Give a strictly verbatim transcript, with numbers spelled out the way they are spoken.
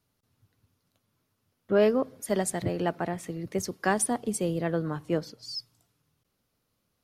Luego se las arregla para salir de su casa y seguir a los mafiosos.